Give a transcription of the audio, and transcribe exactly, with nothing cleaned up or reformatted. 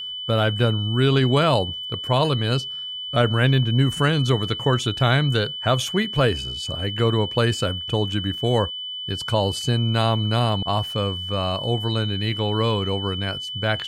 but I've done really well. The problem is I've ran into new friends over the course of time that have sweet places. I go to a place I've told you before. It's called Sin Nam Nam off of uh, Overland and Eagle Road over in that back